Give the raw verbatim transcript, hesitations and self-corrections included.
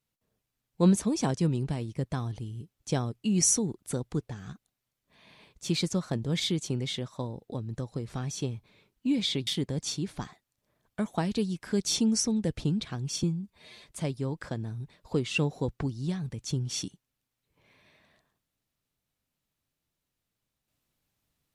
我们从小就明白一个道理，叫欲速则不达。其实做很多事情的时候，我们都会发现，越是适得其反，而怀着一颗轻松的平常心，才有可能会收获不一样的惊喜。